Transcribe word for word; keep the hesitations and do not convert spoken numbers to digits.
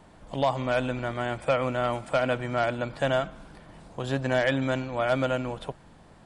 اللهم علمنا ما ينفعنا وانفعنا بما علمتنا وزدنا علما وعملا وتقوى.